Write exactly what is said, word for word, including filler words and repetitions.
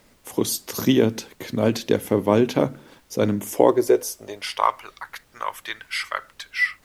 Frustriert knallt der Verwalter seinem Vorgesetzten den Stapel Akten auf den Schreibtisch.